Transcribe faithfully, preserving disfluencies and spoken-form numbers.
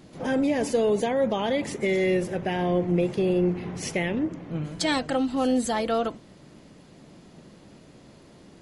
Um, yeah, so Zyro Robotics is about making STEM. ចាក្រុមហ៊ុន Zyro